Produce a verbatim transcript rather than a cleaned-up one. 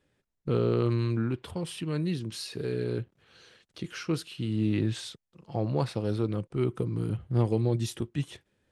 Euh, le transhumanisme, c'est quelque chose qui, en moi, ça résonne un peu comme euh, un roman dystopique.